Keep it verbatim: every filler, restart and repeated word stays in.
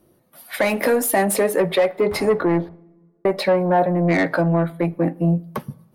Franco's censors objected to the group editing Latin America more frequently.